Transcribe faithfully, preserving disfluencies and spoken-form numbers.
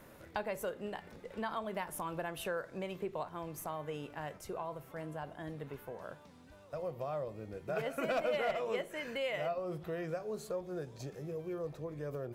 Okay, so not, not only that song, but I'm sure many people at home saw the uh, To All the Friends I've Unned Before. That went viral, didn't it? That, yes, it did. Was, yes, it did. That was crazy. That was something that, you know, we were on tour together, and